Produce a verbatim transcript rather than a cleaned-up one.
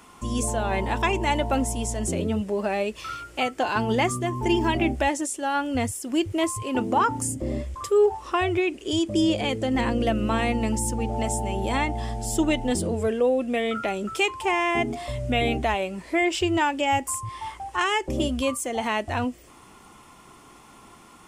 season, ah, kahit na ano pang season sa inyong buhay, ito ang less than three hundred pesos lang na sweetness in a box, two hundred eighty. Ito na ang laman ng sweetness na yan. Sweetness overload. Meron tayong KitKat, meron tayong Hershey Nuggets, at higit sa lahat ang